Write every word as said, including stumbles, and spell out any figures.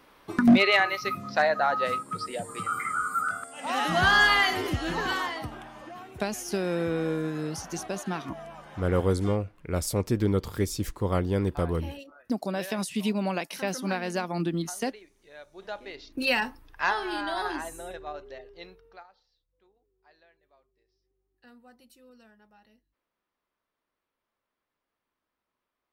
मेरे आने से शायद आ जाए खुशी आपके यहाँ। Passe euh, cet espace marin. Malheureusement, la santé de notre récif corallien n'est pas bonne. Donc on a fait un suivi au moment de la création de la réserve en deux mille sept. Yeah. Oh, he knows. I know about that. In class two, I learned about this. And what did you learn about it?